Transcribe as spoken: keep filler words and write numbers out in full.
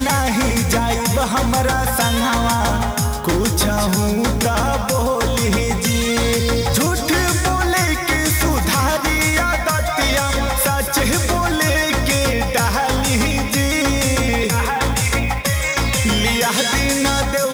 नहीं जाइब हमरा संगवा कुछ हूँ ता बोली जी। झूठ बोले के सुधारी आदतिया सच बोले के डाली जी। लिया दिन